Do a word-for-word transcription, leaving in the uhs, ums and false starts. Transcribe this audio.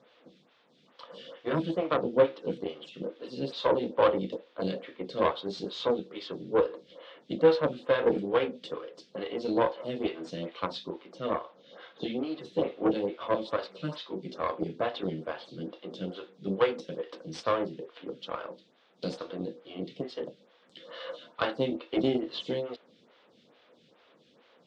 You have to think about the weight of the instrument. This is a solid-bodied electric guitar, so this is a solid piece of wood. It does have a fair bit of weight to it, and it is a lot heavier than, say, a classical guitar. So you need to think, would a half-size classical guitar be a better investment in terms of the weight of it and size of it for your child? That's something that you need to consider. I think it is strings